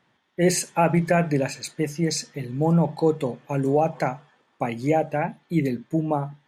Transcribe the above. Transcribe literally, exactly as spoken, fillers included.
Es hábitat de las especies el mono coto alouatta palliata y del puma